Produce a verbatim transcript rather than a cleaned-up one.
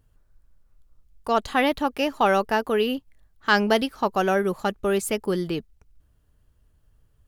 কথাৰে থকে সৰকা কৰি সাংবাদিকসকলৰ ৰোষত পৰিছে কুলদীপ